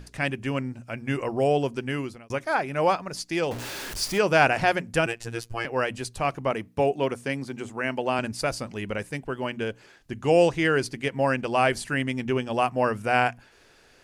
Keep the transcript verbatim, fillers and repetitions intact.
kind of doing a new a roll of the news, and I was like, ah, you know what? I'm going to steal steal that. I haven't done it to this point where I just talk about a boatload of things and just ramble on incessantly, but I think we're going to, the goal here is to get more into live streaming and doing a lot more of that.